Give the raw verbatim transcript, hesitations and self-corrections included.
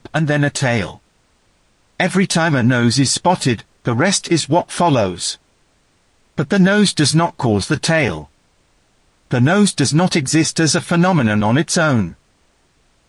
and then a tail. Every time a nose is spotted, the rest is what follows. But the nose does not cause the tail. The nose does not exist as a phenomenon on its own.